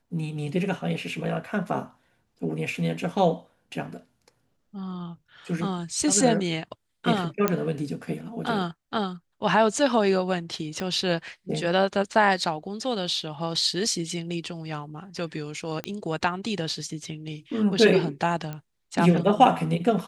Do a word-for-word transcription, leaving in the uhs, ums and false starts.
你你对这个行业是什么样的看法？五年、十年之后这样的，嗯就是嗯，谢相对而谢你。对很嗯。标准的问题就可以了，我觉得。嗯嗯，我还有最后一个问题，就是你觉对。得在在找工作的时候，实习经历重要吗？就比如说英国当地的实习经历，嗯，会是个很对，大的加分吗？有的话肯定更好。